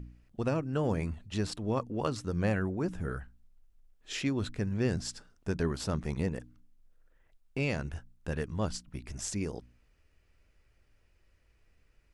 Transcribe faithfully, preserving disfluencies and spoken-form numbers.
Without knowing just what was the matter with her, she was convinced that there was something in it, and that it must be concealed.